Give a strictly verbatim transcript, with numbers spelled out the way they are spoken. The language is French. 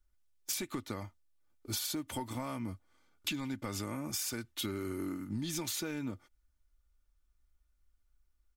ces quotas, ce programme qui n'en est pas un, cette euh, mise en scène